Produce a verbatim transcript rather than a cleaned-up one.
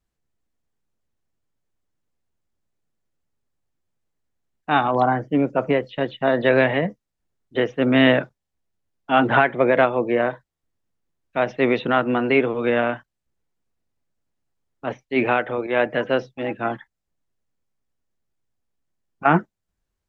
हाँ, वाराणसी में काफी अच्छा अच्छा जगह है। जैसे में अ, घाट वगैरह हो गया, काशी विश्वनाथ मंदिर हो गया, अस्सी घाट हो गया, दशाश्वमेध घाट। हाँ।